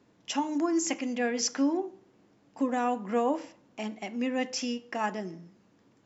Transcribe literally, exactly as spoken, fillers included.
Chong Boon Secondary School Kurau Grove and Admiralty Garden